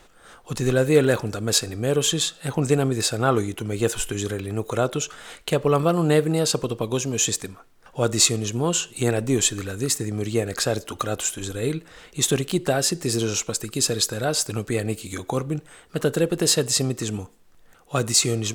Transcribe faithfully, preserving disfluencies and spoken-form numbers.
Ότι δηλαδή ελέγχουν τα μέσα ενημέρωσης, έχουν δύναμη δυσανάλογη του μεγέθους του Ισραηλινού κράτους και απολαμβάνουν εύνοίας από το παγκόσμιο σύστημα. Ο αντισιωνισμός, η εναντίωση δηλαδή στη δημιουργία ανεξάρτητου κράτους του Ισραήλ, ιστορική τάση της ριζοσπαστικής αριστεράς, στην οποία ανήκει και ο Κόρμπιν, μετατρέπεται σε αντισημιτισμό. Ο αντισιωνισμός